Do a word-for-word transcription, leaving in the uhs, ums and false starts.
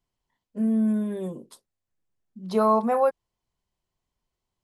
Mm, yo me voy